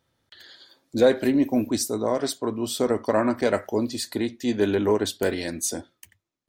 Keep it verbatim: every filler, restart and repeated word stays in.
Già i primi conquistadores produssero cronache e racconti scritti delle loro esperienze.